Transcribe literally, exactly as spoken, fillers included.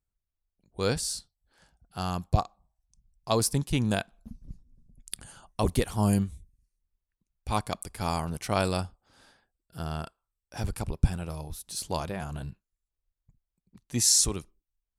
worse. Um, but I was thinking that I would get home, park up the car on the trailer, uh, have a couple of Panadols, just lie down, and this sort of